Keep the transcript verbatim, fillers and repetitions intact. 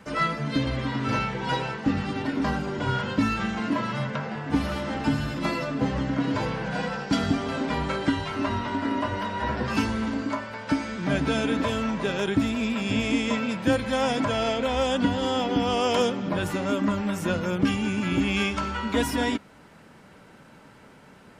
دردم دردی درگدارانه نزمم زمی گسی